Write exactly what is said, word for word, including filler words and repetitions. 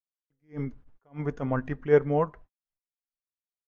game come with a multiplayer mode.